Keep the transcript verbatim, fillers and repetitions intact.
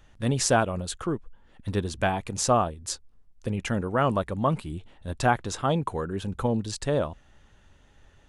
Then he sat on his croup and did his back and sides. Then he turned around like a monkey and attacked his hindquarters and combed his tail.